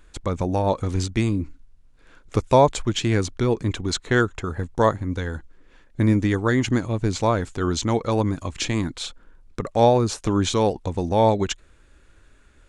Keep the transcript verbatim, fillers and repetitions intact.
by the law of his being. The thoughts which he has built into his character have brought him there, and in the arrangement of his life there is no element of chance, but all is the result of a law which